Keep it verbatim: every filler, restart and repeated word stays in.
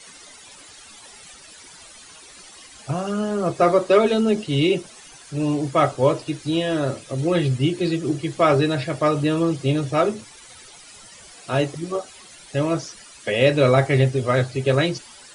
Ah, eu tava até olhando aqui no, um pacote que tinha algumas dicas de o que fazer na Chapada Diamantina, sabe? Aí tem, uma, tem umas pedras lá que a gente vai, fica lá em cima.